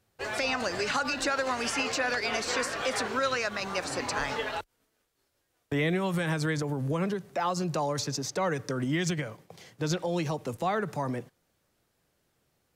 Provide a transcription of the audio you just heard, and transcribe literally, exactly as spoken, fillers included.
Family. We hug each other when we see each other, and it's just, it's really a magnificent time. The annual event has raised over one hundred thousand dollars since it started thirty years ago. It doesn't only help the fire department,